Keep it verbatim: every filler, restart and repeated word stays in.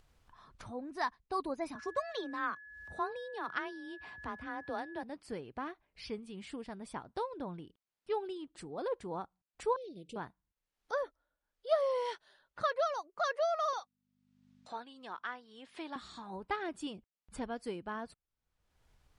虫子都躲在小树洞里呢。黄鹂鸟阿姨把它短短的嘴巴伸进树上的小洞洞里，用力啄了啄，转了转。哎呀呀呀！卡住了，卡住了！黄鹂鸟阿姨费了好大劲，才把嘴巴